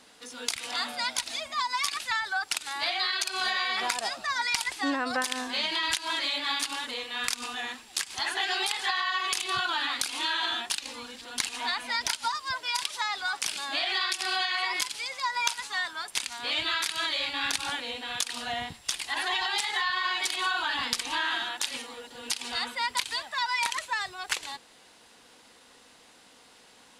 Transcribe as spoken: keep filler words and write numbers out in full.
Naba.